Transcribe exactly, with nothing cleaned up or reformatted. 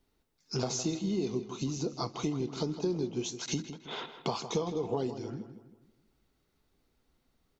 La série est reprise après une trentaine de strips par Kurt Ruydel.